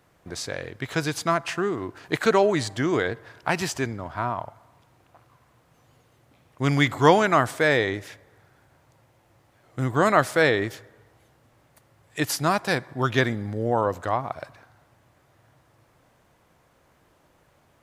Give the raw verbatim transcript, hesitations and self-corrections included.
to say, because it's not true. It could always do it. I just didn't know how. When we grow in our faith, when we grow in our faith, it's not that we're getting more of God.